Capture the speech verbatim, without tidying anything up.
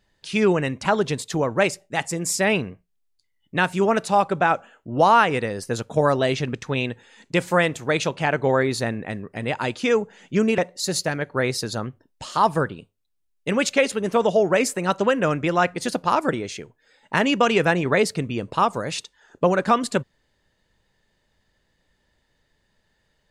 Q and intelligence to a race. That's insane. Now, if you want to talk about why it is there's a correlation between different racial categories and, and, and I Q, you need systemic racism, poverty. In which case, we can throw the whole race thing out the window and be like, it's just a poverty issue. Anybody of any race can be impoverished. But when it comes to